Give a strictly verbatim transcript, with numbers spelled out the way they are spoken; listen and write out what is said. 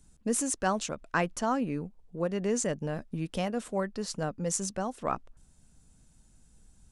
Missus Belthrop, I tell you what it is, Edna. You can't afford to snub Missus Belthrop.